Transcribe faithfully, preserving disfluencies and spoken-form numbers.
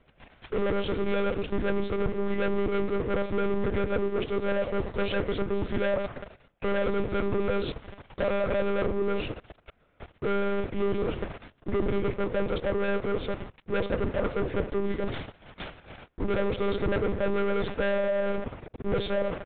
Podemos todos que me acompañen a estar, no sé.